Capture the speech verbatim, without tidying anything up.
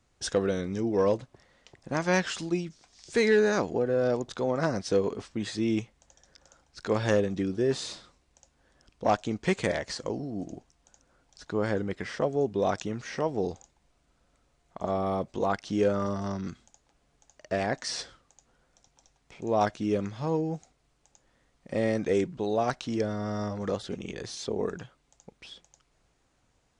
discovered in a new world, and I've actually figured out what uh, what's going on. So if we see, let's go ahead and do this. Blocking pickaxe. Oh, let's go ahead and make a shovel. Blockium shovel. Uh, blockium axe. Blockium hoe. And a blockium. What else do we need? A sword. Oops.